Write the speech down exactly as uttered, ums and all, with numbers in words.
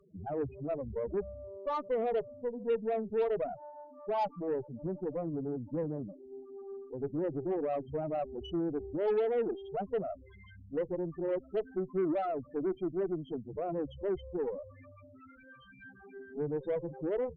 I was Schellenberger. Also had a pretty good young quarterback. Sophomore from Pennsylvania named Joe Namath. Well, the Georgia Bulldogs found out for sure that Joe Willie was stepping up. Look at him throw it fifty-two yards to Richard Livingston, Savannah's first score. In the second quarter,